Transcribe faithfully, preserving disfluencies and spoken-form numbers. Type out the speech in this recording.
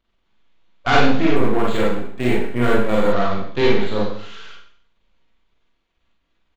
as a theater, once you have the theater, you know, uh, um, theater. So